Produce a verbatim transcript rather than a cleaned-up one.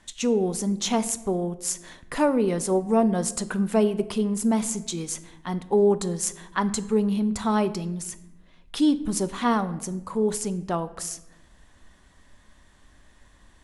jaws and chessboards, couriers or runners to convey the king's messages and orders and to bring him tidings, keepers of hounds and coursing dogs.